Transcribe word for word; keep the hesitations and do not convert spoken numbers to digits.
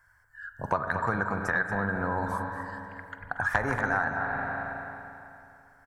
وطبعا كلكم تعرفون أنه الخريف الآن